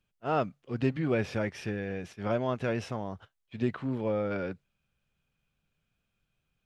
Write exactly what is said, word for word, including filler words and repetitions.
Ah, au début, ouais, c'est vrai que c'est c'est vraiment intéressant, hein. Tu découvres, euh,